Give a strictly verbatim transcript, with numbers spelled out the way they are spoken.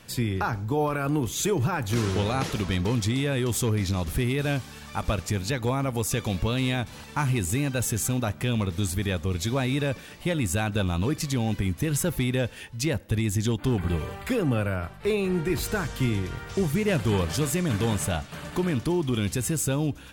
Agora no seu rádio. Olá, tudo bem? Bom dia, eu sou Reginaldo Ferreira. A partir de agora você acompanha a resenha da sessão da Câmara dos Vereadores de Guaíra, realizada na noite de ontem, terça-feira, dia treze de outubro. Câmara em destaque. O vereador José Mendonça comentou durante a sessão